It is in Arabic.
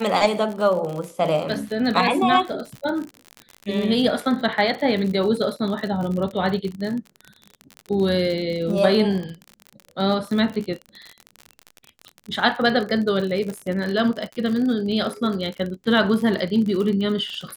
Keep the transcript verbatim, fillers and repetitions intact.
من اي ضجة والسلام. بس انا بقى مع انها سمعت اصلا ان مم. هي اصلا في حياتها هي متجوزه اصلا واحد على مراته عادي جدا، و- ياه. وباين. اه سمعت كده. مش عارفه بقى ده بجد ولا ايه، بس يعني لا متاكده منه ان هي اصلا يعني كان طلع جوزها القديم بيقول ان هي مش الشخصيه